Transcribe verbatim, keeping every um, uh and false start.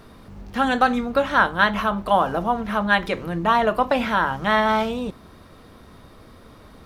ถ้างั้นตอนนี้มึงก็หางานทำก่อนแล้วพอมึงทำงานเก็บเงินได้แล้วก็ไปหาไง